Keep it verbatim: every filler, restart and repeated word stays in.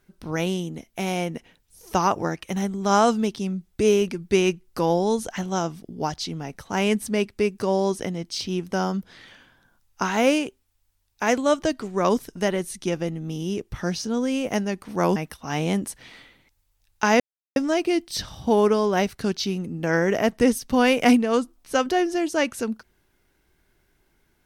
brain and thought work. And I love making big, big goals. I love watching my clients make big goals and achieve them. I I love the growth that it's given me personally and the growth of my clients. I'm like a total life coaching nerd at this point. I know sometimes there's like some